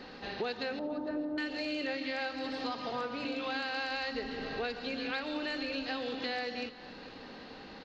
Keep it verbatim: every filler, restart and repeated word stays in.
وثمود الذين جابوا الصخر بالواد وفرعون ذي الأوتاد